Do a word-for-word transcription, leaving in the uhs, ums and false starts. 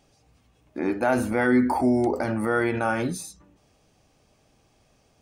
Uh, that's very cool and very nice.